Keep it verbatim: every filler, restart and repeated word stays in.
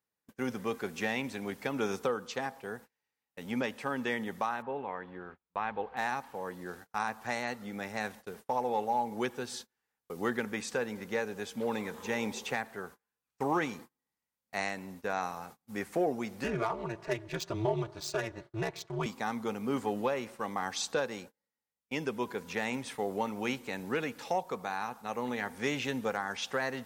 through the book of James, and we've come to the third chapter. And you may turn there in your Bible or your Bible app or your iPad. You may have to follow along with us. But we're going to be studying together this morning of James chapter three. And uh, before we do, I want to take just a moment to say that next week I'm going to move away from our study in the book of James for one week and really talk about not only our vision but our strategy